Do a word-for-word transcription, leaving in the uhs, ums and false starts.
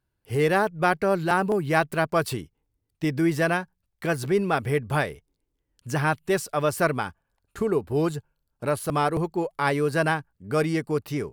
हेरातबाट लामो यात्रापछि ती दुईजना कज्विनमा भेट भए, जहाँ त्यस अवसरमा ठुलो भोज र समारोहको आयोजना गरिएको थियो।